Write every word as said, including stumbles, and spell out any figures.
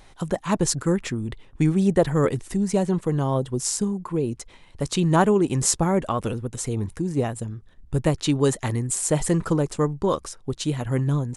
Of the Abbess Gertrude, we read that her enthusiasm for knowledge was so great that she not only inspired others with the same enthusiasm, but that she was an incessant collector of books, which she had her nuns